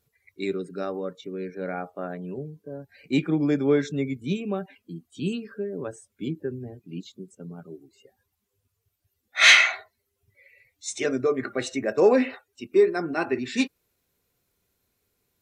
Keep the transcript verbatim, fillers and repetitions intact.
И разговорчивая жирафа Анюта, и круглый двоечник Дима, и тихая, воспитанная отличница Маруся. Стены домика почти готовы. Теперь нам надо решить,